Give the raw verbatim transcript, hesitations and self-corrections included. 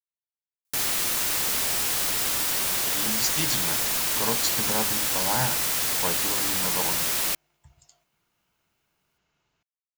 И действительно, коробки с фотографией Николая хватило ненадолго.